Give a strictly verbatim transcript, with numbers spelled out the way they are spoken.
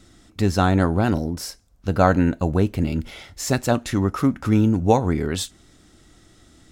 Designer Reynolds, The Garden Awakening, sets out to recruit green warriors.